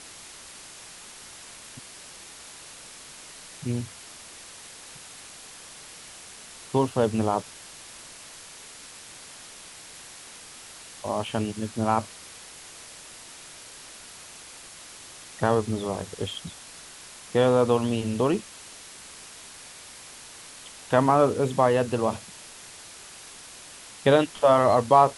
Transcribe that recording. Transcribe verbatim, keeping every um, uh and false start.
مم. فور فايف بنلعب. اه عشان بنلعب كعب بن زهير قشطة. كده ده دور مين؟ دوري. كم عدد إصبع يد الواحدة؟ كده انت أربعة